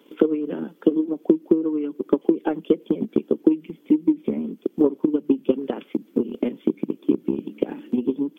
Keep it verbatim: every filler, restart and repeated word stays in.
saboda ka zo ko ko ya ko ko enquête yente ko ko distribution bor ko ga bi gandar ci en sécurité be ga ni